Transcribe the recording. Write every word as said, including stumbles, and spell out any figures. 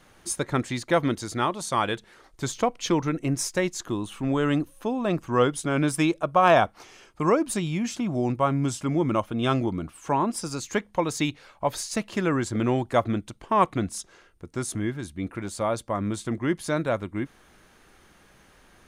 The country's government has now decided to stop children in state schools from wearing full-length robes known as the abaya. The robes are usually worn by Muslim women, often young women. France has a strict policy of secularism in all government departments, but this move has been criticised by Muslim groups and other groups.